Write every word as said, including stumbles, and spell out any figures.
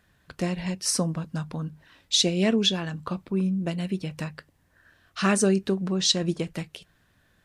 terhet szombatnapon, se Jeruzsálem kapuin be ne vigyetek, házaitokból se vigyetek ki